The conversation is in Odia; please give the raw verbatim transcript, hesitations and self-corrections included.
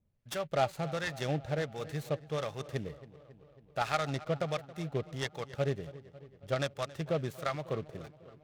ରାଜପ୍ରାସାଦରେ ଯେଉଁଠାରେ ବୋଧିସତ୍ତ୍ୱ ରହୁଥିଲେ, ତାହାର ନିକଟବର୍ତ୍ତୀ ଗୋଟିଏ କୋଠରୀରେ ଜଣେ ପଥିକ ବିଶ୍ରାମ କରୁଥିଲା ।